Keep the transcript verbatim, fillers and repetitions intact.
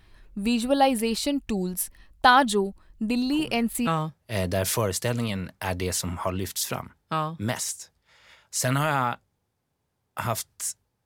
visualization tools ਤਾਂ ਜੋ Delhi N C... Ja, där föreställningen är det som har lyfts fram ja. mest. Sen har jag haft